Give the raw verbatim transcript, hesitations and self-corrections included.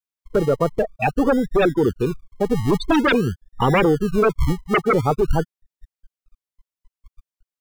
তার ব্যাপারটা এতখানি খেয়াল করেছেন তাকে বুঝতেই পারিনি। আমার অতিথিরা ঠিক লোকের হাতে থাকে।